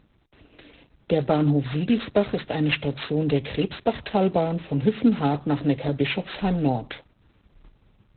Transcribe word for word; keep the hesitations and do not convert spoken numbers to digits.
Der Bahnhof Siegelsbach ist eine Station der Krebsbachtalbahn von Hüffenhardt nach Neckarbischofsheim Nord.